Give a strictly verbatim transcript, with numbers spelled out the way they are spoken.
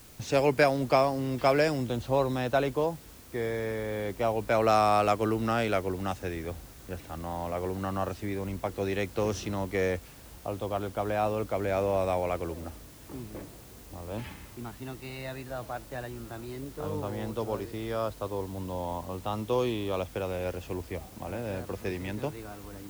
Se ha golpeado un, ca un cable, un tensor metálico que, que ha golpeado la, la columna y la columna ha cedido. Ya está, no, la columna no ha recibido un impacto directo, sino que al tocar el cableado, el cableado ha dado a la columna. Uh-huh. ¿Vale? Imagino que habéis dado parte al ayuntamiento. Ayuntamiento, policía, está todo el mundo al tanto y a la espera de resolución, ¿vale? Del procedimiento.